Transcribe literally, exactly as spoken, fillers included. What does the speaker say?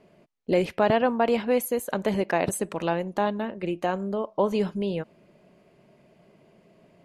Le dispararon varias veces antes de caerse por la ventana, gritando "¡Oh, Dios mío!